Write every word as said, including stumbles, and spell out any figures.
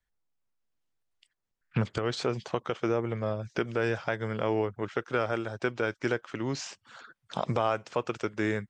ما انت وش لازم تفكر في ده قبل ما تبدأ أي حاجة من الأول. والفكرة هل هتبدأ تجيلك فلوس بعد فترة قد ايه؟